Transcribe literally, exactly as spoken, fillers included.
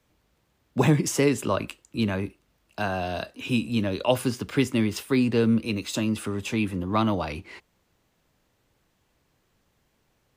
where it says, like, you know, uh, he, you know, offers the prisoner his freedom in exchange for retrieving the runaway.